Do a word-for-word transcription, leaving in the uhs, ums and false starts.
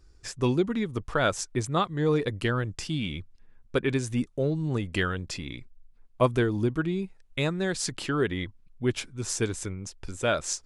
The liberty of the press is not merely a guarantee, but it is the only guarantee of their liberty and their security which the citizens possess.